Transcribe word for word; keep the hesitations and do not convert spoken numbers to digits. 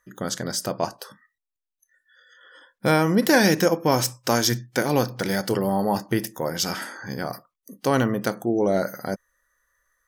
ikoniskenessä tapahtuu. Miten he te opastaisitte aloittelijaa turvaamaan omat bitcoinsa? Ja toinen, mitä kuulee, että